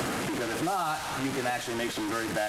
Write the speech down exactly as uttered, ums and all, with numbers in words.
Because if not, you can actually make some very bad